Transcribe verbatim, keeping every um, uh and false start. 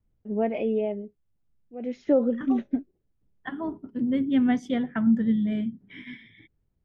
ولا أيام ولا الشغل. اهو اهو الدنيا ماشية الحمد لله.